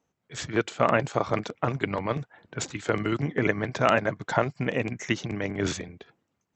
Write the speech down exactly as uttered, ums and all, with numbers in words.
Es wird vereinfachend angenommen, dass die Vermögen Elemente einer bekannten endlichen Menge sind.